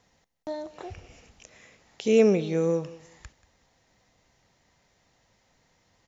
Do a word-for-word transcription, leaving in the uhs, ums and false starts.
ким ю